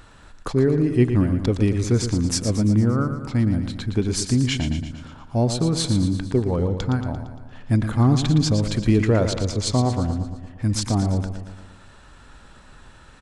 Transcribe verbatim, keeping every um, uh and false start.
Clearly ignorant of the existence of a nearer claimant to the distinction, also assumed the royal title, and caused himself to be addressed as a sovereign, and styled